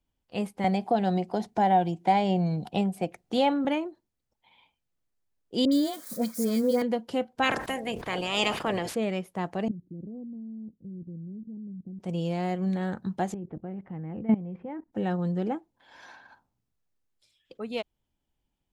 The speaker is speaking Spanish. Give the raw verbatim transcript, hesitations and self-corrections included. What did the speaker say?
Están económicos para ahorita en, en septiembre. Y estoy mirando qué partes de Italia ir a conocer. Está, por ejemplo, Roma y Venecia. Me encantaría ir a dar una, un paseíto por el canal de Venecia, por la góndola. Oye,